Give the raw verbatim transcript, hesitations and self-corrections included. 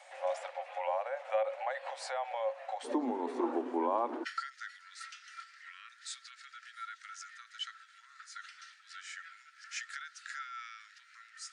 noastre populare, dar mai cu seamă costumul nostru popular. Cântecul nostru popular sunt la fel de bine reprezentate și acum, în secolul douăzeci și unu, și cred că tot mai mult